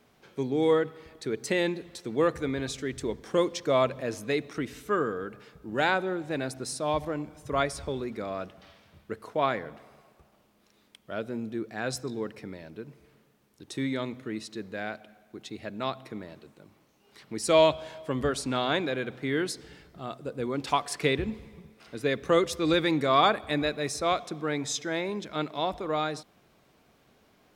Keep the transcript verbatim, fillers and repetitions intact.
the Lord, to attend to the work of the ministry, to approach God as they preferred rather than as the sovereign, thrice holy God required. Rather than do as the Lord commanded, the two young priests did that which he had not commanded them. We saw from verse nine that it appears uh, that they were intoxicated as they approached the living God, and that they sought to bring strange, unauthorized